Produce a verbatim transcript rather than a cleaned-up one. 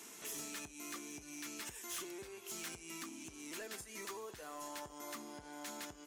Shake it, let me see you go down.